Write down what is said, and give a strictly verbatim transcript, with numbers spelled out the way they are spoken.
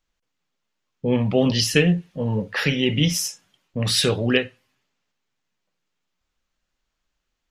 On bondissait, on criait bis, on se roulait.